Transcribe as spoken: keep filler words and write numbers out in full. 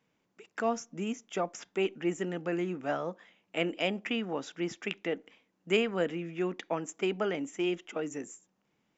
because these jobs paid reasonably well and entry was restricted they were reviewed on stable and safe choices